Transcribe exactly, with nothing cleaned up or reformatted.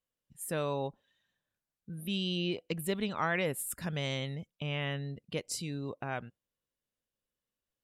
So the exhibiting artists come in and get to um,